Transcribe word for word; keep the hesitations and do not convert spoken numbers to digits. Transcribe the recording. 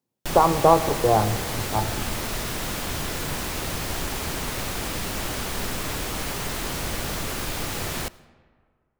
Tam daha çok yani.